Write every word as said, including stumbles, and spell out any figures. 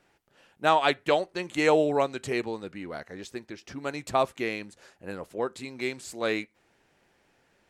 Now, I don't think Yale will run the table in the B WAC. I just think there's too many tough games, and in a fourteen-game slate,